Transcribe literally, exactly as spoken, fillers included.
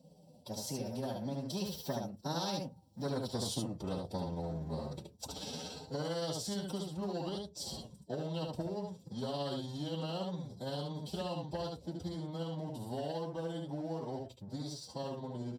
segrar. Men Giffen, nej. Det luktar superettan omväg. Eh, Cirkus Blåvitt, ånga på, jajamän, en krampaktig pinne mot Varberg igår och disharmoni